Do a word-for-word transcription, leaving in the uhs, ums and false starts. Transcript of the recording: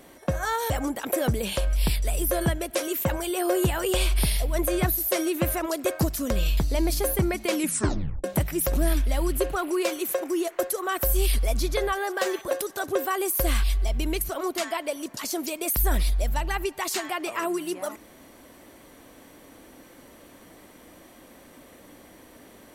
Fè moun dam tremble. Les isolants mettez les femmes, les hoye hoye. On dit y'a sous ce livre, fait moi décontrôler. Les méchants se mettent les femmes. T'as Chris Brown. Les ou dit point bouiller, les femmes bouiller automatique. Les D J dans le bal, ils prennent tout le temps pour valer ça. Les B M X sont montés, regardez, les pages en vieux descendre. Les vagues la vitesse, regardez, ah oui, les bombes.